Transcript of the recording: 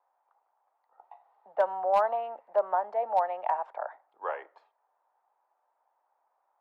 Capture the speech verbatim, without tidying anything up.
The morning, the Monday morning after. Right.